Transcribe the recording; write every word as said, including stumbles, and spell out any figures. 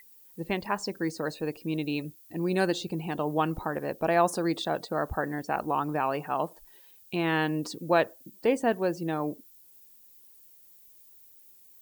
is a fantastic resource for the community. And we know that she can handle one part of it. But I also reached out to our partners at Long Valley Health. And what they said was, you know,